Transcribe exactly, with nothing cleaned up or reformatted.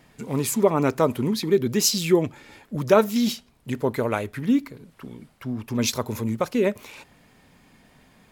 On est souvent en attente, nous, si vous voulez, de décisions ou d'avis du procureur de la République, tout, tout, tout magistrat confondu du parquet, hein,